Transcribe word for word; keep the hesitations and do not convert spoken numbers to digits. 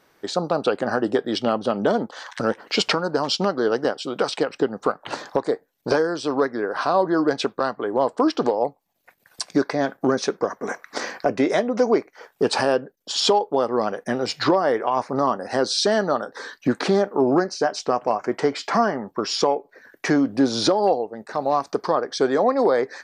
Sometimes I can hardly get these knobs undone. Just turn it down snugly like that, so the dust cap's good and firm. Okay, there's the regulator. How do you rinse it properly? Well, first of all, you can't rinse it properly. At the end of the week, it's had salt water on it, and it's dried off and on. It has sand on it. You can't rinse that stuff off. It takes time for salt to dissolve and come off the product. So the only way